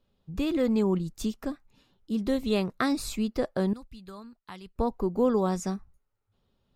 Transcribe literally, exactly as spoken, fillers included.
Dès le Néolithique, il devient ensuite un oppidum à l'époque gauloise.